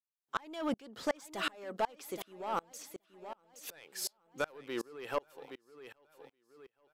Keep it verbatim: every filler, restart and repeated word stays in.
I know a good place to hire bikes if you want. Thanks. That would be really helpful.